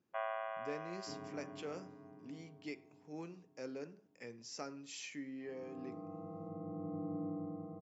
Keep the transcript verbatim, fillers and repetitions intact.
Denise Fletcher, Lee Geck Hoon Ellen and Sun Xueling